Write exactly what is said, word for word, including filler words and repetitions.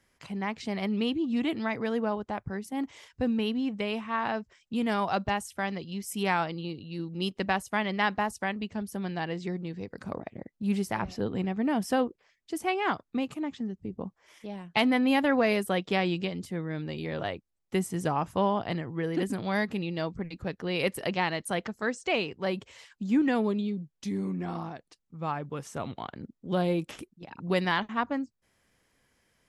connection. And maybe you didn't write really well with that person, but maybe they have, you know, a best friend that you see out, and you you meet the best friend, and that best friend becomes someone that is your new favorite co-writer. You just absolutely yeah. never know. So just hang out, make connections with people. Yeah. And then the other way is like, yeah, you get into a room that you're like, this is awful, and it really doesn't work, and you know pretty quickly. It's again, it's like a first date. Like, you know when you do not vibe with someone. Like, yeah, when that happens,